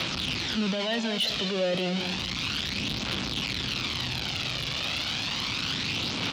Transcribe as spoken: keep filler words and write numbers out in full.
Ну давай, значит, поговорим.